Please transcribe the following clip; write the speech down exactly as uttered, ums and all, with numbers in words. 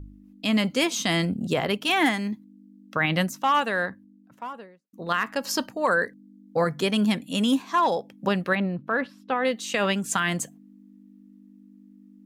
In addition, yet again, Brandon's father, father's lack of support or getting him any help when Brandon first started showing signs